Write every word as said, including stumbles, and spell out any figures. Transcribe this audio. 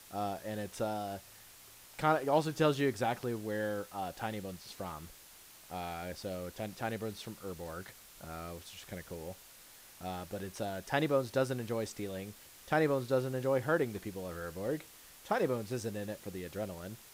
uh, and it's uh, kind of it also tells you exactly where uh, Tiny Bones is from. Uh, so T- Tiny Bones is from Urborg, uh, which is kind of cool. Uh, but it's uh, Tiny Bones doesn't enjoy stealing. Tiny Bones doesn't enjoy hurting the people of Urborg. Tiny Bones isn't in it for the adrenaline.